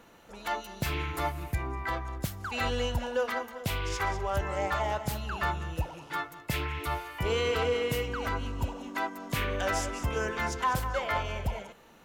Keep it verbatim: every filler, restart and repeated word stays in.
Feeling low, so unhappy. Hey, a sweet girl is out there.